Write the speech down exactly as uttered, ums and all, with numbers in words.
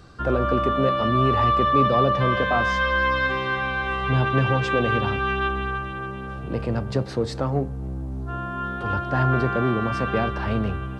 कल अंकल कितने अमीर हैं, कितनी दौलत है उनके पास, मैं अपने होश में नहीं रहा। लेकिन अब जब सोचता हूं तो लगता है मुझे कभी उमा से प्यार था ही नहीं।